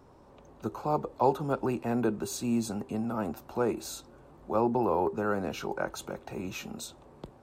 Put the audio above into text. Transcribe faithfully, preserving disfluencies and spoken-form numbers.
The club ultimately ended the season in ninth place, well below their initial expectations.